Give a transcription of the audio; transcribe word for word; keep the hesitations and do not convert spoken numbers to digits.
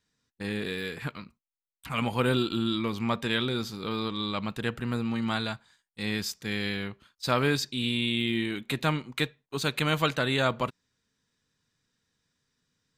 Eh, a lo mejor el- los materiales, o la materia prima es muy mala. Este, ¿sabes? Y qué tan, qué, o sea, ¿qué me faltaría aparte